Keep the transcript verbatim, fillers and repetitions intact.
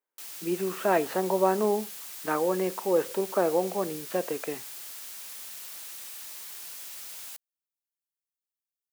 Birusa izango banu, dagoeneko eztulka egongo nintzateke.